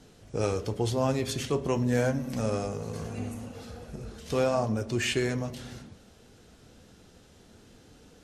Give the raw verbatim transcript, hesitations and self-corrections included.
To pozvání přišlo pro mě, to já netuším.